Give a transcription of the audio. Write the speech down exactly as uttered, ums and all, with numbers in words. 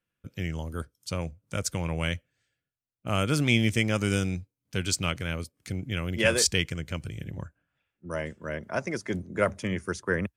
any longer. So that's going away. Uh, it doesn't mean anything other than they're just not going to have, you know, any yeah, kind of stake in the company anymore. Right, right. I think it's good, good opportunity for Square Enix